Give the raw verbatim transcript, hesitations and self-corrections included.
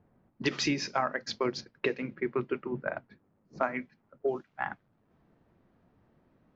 Gypsies are experts at getting people to do that, sighed the old man.